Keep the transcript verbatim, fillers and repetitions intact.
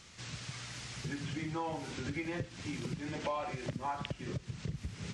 It is to be known that the living entity within the body is not cured.